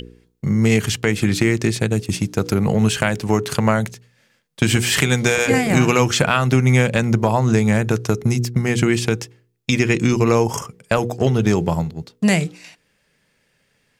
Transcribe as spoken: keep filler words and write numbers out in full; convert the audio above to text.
meer gespecialiseerd is. Hè, dat je ziet dat er een onderscheid wordt gemaakt tussen verschillende ja, ja. urologische aandoeningen en de behandelingen. Hè, dat dat niet meer zo is dat iedere uroloog elk onderdeel behandelt. Nee.